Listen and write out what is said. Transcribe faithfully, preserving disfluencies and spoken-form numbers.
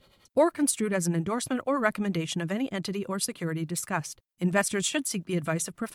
or construed as an endorsement or recommendation of any entity or security discussed. Investors should seek the advice of professionals